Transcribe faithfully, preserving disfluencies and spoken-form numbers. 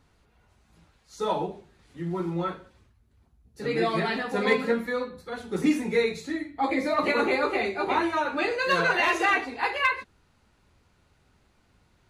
So you wouldn't want to, make, him, to make him feel special because he's engaged too. Okay, so okay, okay, okay, okay. Why y'all? Wait, no, no, no, no, I got you. I got you.